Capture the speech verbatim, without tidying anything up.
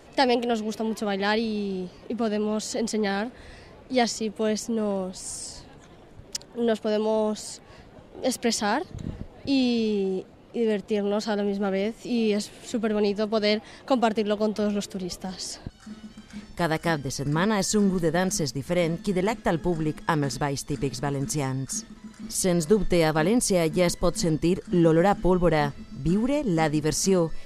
También que nos gusta mucho bailar y, y podemos enseñar y así pues nos, nos podemos expresar y, y divertirnos a la misma vez y es súper bonito poder compartirlo con todos los turistas. Cada cap de setmana és un grup de danses diferent qui delecta el públic amb els balls típics valencians. Sens dubte, a València ja es pot sentir l'olor a pólvora, viure la diversió